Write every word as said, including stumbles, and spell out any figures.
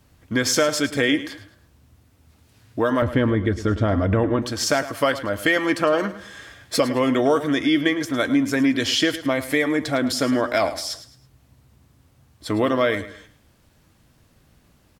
necessitate where my family gets their time. I don't want to sacrifice my family time, so I'm going to work in the evenings, and that means I need to shift my family time somewhere else. So what am I